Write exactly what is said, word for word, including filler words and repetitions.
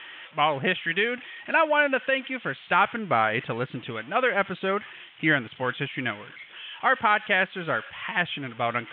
Bottle History Dude, and I wanted to thank you for stopping by to listen to another episode here on the Sports History Network. Our podcasters are passionate about uncovering